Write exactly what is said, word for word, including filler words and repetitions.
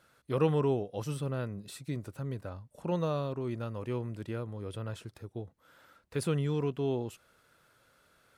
여러모로 어수선한 시기인 듯합니다. 코로나로 인한 어려움들이야 뭐 여전하실 테고 대선 이후로도